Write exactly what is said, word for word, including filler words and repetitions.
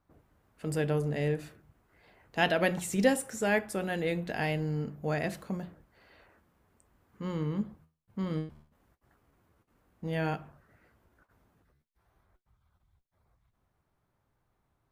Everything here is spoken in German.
von zweitausendelf. Da hat aber nicht sie das gesagt, sondern irgendein O R F-Kommentar. Hm, hm, ja.